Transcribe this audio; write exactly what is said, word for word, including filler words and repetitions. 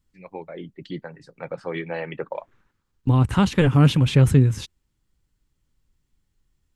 の方がいいって聞いたんですよ。なんかそういう悩みとかは。まあ確かに話もしやすいですし、